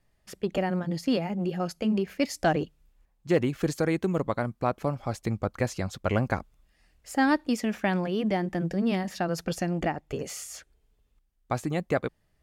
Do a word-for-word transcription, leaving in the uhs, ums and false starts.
Pikiran Manusia di-hosting di Feedstory. Jadi, Feedstory itu merupakan platform hosting podcast yang super lengkap. Sangat user-friendly dan tentunya seratus persen gratis. Pastinya tiap